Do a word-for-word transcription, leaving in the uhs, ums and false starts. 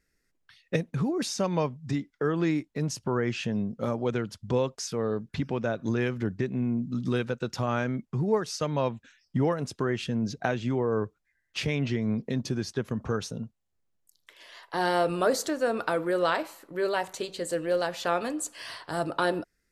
And who are some of the early inspiration, uh, whether it's books or people that lived or didn't live at the time? Who are some of your inspirations as you were changing into this different person? Uh, most of them are real life, real life teachers and real life shamans. Um, I'm